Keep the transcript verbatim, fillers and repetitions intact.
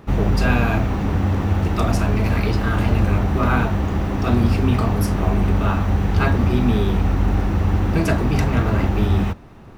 ผมจะติดต่อประสานงานกับทาง เอช อาร์ ให้นะครับว่าตอนนี้คือมีกองทุนสำรองหรือเปล่าถ้าคุณพี่มีเนื่องจากคุณพี่ทำงานมาหลายปี